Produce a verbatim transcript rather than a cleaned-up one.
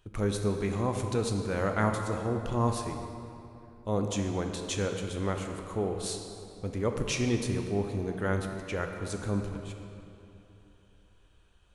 Suppose there'll be half a dozen there out of the whole party. Aunt Ju went to church as a matter of course, when the opportunity of walking the grounds with Jack was accomplished.